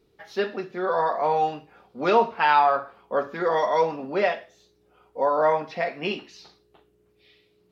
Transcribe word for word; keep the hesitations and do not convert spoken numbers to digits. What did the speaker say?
simply through our own willpower or through our own wits or our own techniques.